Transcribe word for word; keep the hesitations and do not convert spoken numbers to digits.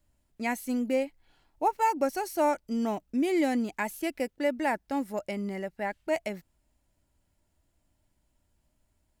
Nyasimgbe, woƒe agbɔsɔsɔ nɔ miliɔni asieke kple blaatɔ̃ vɔ ene le ƒe akpe eve